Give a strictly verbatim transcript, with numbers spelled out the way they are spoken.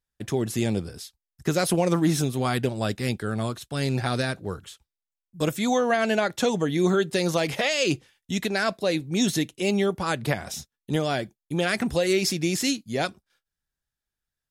towards the end of this, because that's one of the reasons why I don't like Anchor, and I'll explain how that works. But if you were around in October, you heard things like, hey, you can now play music in your podcast. And you're like, you mean I can play A C D C? Yep.